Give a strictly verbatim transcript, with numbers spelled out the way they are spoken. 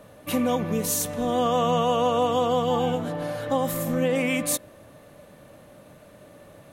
Can a whisper afraid